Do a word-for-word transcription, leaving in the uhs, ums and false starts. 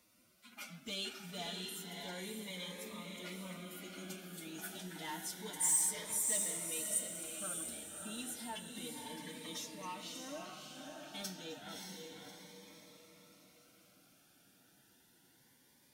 Bake them for thirty minutes on three hundred fifty degrees, and that's what sets them and makes it permanent. These have been in the dishwasher, and they are